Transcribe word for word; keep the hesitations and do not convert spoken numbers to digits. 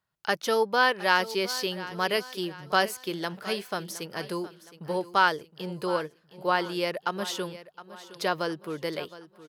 ꯑꯆꯧꯕ ꯔꯥꯖ꯭ꯌꯁꯤꯡ ꯃꯔꯛꯀꯤ ꯕꯁꯀꯤ ꯂꯝꯈꯩꯐꯝꯁꯤꯡ ꯑꯗꯨ ꯚꯣꯄꯥꯜ, ꯏꯟꯗꯣꯔ, ꯒ꯭ꯋꯥꯂꯤꯌꯔ ꯑꯃꯁꯨꯡ ꯖꯕꯜꯄꯨꯔꯗ ꯂꯩ꯫